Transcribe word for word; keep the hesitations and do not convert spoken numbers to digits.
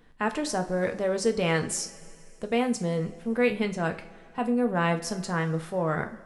After supper there was a dance, the bandsmen from Great Hintock having arrived some time before.